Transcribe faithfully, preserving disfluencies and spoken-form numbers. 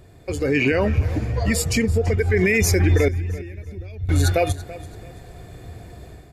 da região. Isso tira um pouco a dependência de Brasília. E é natural que os estados